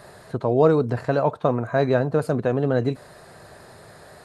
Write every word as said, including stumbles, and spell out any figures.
تطوري وتدخلي اكتر من حاجه. يعني انت مثلا بتعملي مناديل